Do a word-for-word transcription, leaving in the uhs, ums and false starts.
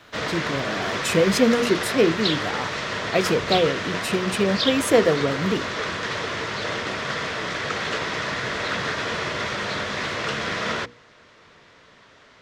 这个全身都是翠绿的啊，而且带有一圈圈灰色的纹理。